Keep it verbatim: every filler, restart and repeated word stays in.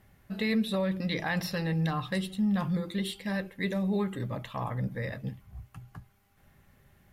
Außerdem sollten die einzelnen Nachrichten nach Möglichkeit wiederholt übertragen werden.